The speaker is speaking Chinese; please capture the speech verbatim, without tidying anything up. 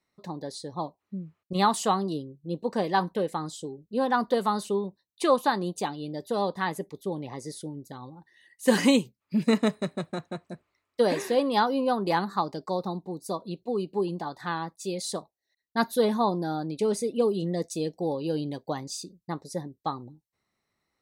不同的时候，嗯，你要双赢，你不可以让对方输，因为让对方输，就算你讲赢了，最后他还是不做，你还是输，你知道吗？所以对，所以你要运用良好的沟通步骤，一步一步引导他接受，那最后呢，你就是又赢了结果，又赢了关系，那不是很棒吗？